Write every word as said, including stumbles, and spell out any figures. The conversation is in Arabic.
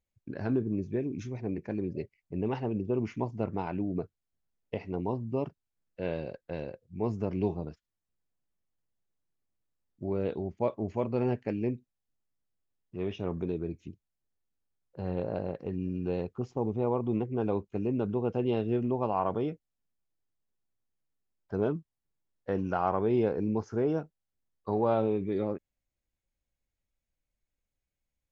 الاهم بالنسبه له يشوف احنا بنتكلم ازاي. انما احنا بالنسبه له مش مصدر معلومه، احنا مصدر آه آه مصدر لغه بس. و- وف- وفرضا انا اتكلمت، يا باشا ربنا يبارك فيك. آه القصه وما فيها برضو ان احنا لو اتكلمنا بلغه تانية غير اللغه العربيه، تمام، العربيه المصريه، هو بي-